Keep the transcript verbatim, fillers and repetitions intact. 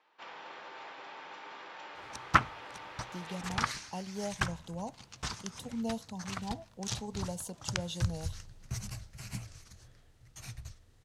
Des gamins allièrent leurs doigts et tournèrent en riant autour de la septuagénaire.